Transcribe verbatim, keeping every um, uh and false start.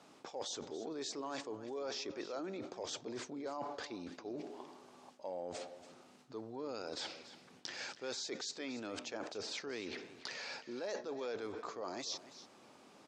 possible, this life of worship is only possible if we are people of the Word. Verse sixteen of chapter three. Let the word of Christ